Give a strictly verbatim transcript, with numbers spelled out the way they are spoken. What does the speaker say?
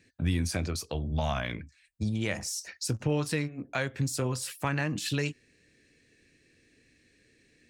the incentives align. Yes. Supporting open source financially.